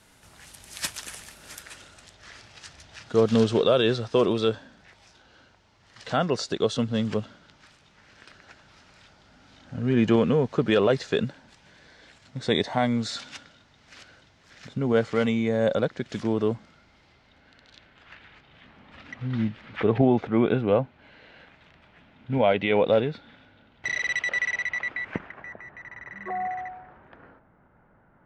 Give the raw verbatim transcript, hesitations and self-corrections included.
God knows what that is. I thought it was a candlestick or something, but I really don't know. It could be a light fitting. Looks like it hangs. There's nowhere for any uh, electric to go though. Really got a hole through it as well. No idea what that is.